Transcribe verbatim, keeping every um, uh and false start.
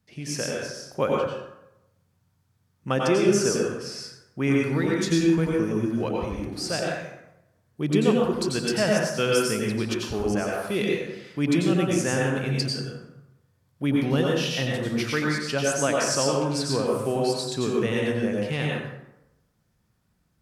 He says, quote, "My dear Lucilius, we agree too quickly with what people say. We do not put to the test those things which cause our fear. We do not examine into them. We blench and retreat just like soldiers who are forced to abandon their camp.